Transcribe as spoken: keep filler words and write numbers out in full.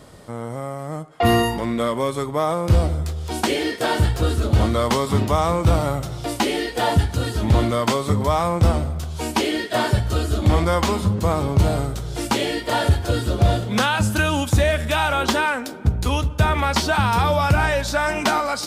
Mondabozok balda, mondabozok balda, mondabozok balda, mondabozok balda. Настрой у всех горожан, тут тамаша, ауа рая, шангдала.